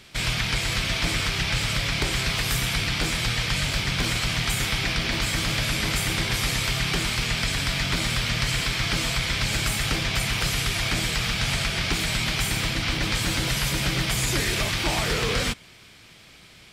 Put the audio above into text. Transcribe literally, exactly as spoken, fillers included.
See the fire in